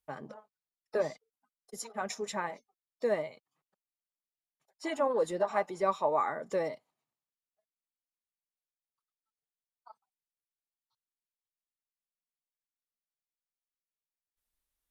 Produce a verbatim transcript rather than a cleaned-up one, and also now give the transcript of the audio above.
烦的。对，就经常出差。对，这种我觉得还比较好玩儿。对，